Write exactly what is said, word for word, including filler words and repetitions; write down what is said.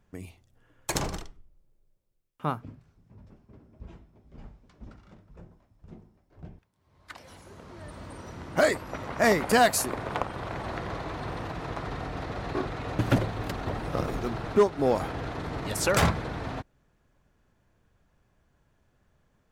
me. Huh. Hey! Hey, taxi! Uh, the Biltmore. Yes, sir.